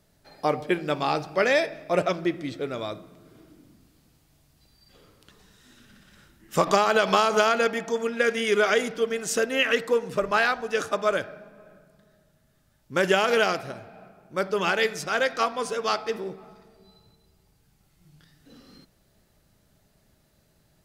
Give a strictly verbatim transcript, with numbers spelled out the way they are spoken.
और फिर नमाज पढ़े और हम भी पीछे नमाज। फ़क़ाल मा ज़ाल बिकुमुल्लज़ी रअयतु मिन सनीइकुम, फरमाया मुझे खबर है, मैं जाग रहा था, मैं तुम्हारे इन सारे कामों से वाकिफ हूं।